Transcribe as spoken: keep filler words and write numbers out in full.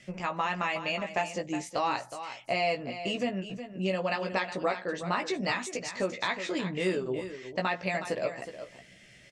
how my mind manifested these thoughts. And even, even, you know, when I went back to Rutgers, my gymnastics coach actually knew that my parents had opened.